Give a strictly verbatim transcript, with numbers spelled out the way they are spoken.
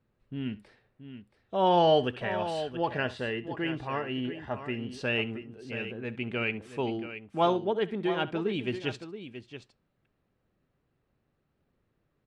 Hmm. Hmm. Oh, the chaos. Oh, the what chaos. can I say? The what Green Party the Green have Party been saying, have been you know, saying, they've been going full... Been going full well, what they've been doing, well, I believe, is just... I believe is just